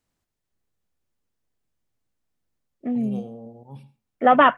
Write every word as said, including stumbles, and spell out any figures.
อืโอ้โม ฮ แล้วแบบ